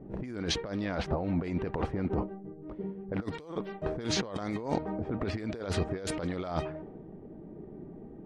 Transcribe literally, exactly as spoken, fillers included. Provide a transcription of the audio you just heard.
crecido en España hasta un veinte por ciento. El doctor Celso Arango es el presidente de la Sociedad Española